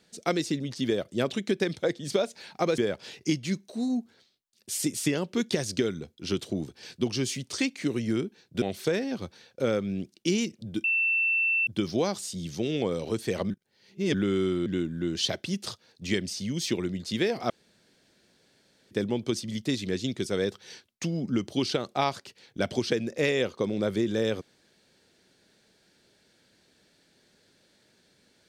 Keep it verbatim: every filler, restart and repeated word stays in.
Ah, mais c'est le multivers. Il y a un truc que t'aimes pas qui se passe. Ah, bah, c'est Et du coup, c'est, c'est un peu casse-gueule, je trouve. Donc, je suis très curieux de en faire euh, et de, de voir s'ils vont euh, refermer le, le, le chapitre du M C U sur le multivers. Ah, tellement de possibilités, j'imagine que ça va être tout le prochain arc, la prochaine ère, comme on avait l'ère